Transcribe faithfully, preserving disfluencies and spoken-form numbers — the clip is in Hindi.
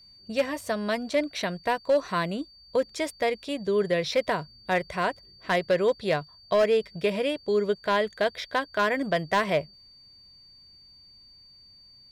यह समंजन क्षमता को हानि, उच्च स्तर की दूरदर्शिता अर्थात हाइपरोपिया और एक गहरे पूर्वकाल कक्ष का कारण बनता है।